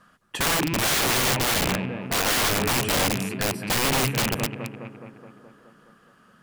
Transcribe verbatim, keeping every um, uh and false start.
Two men are arranging a